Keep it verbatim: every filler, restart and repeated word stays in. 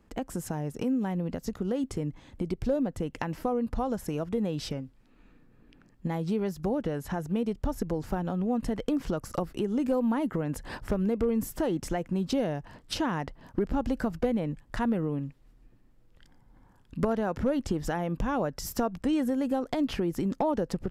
exercise in line with articulating the diplomatic and foreign policy of the nation. Nigeria's borders has made it possible for an unwanted influx of illegal migrants from neighboring states like Niger, Chad, Republic of Benin, Cameroon. Border operatives are empowered to stop these illegal entries in order to protect